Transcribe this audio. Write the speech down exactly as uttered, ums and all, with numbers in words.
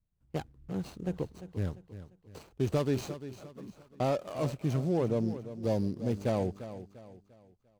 Ja, dat klopt. Dat klopt, ja. dat klopt. Ja. Dus dat is, dat is uh, als ik je zo hoor, dan, dan met jouw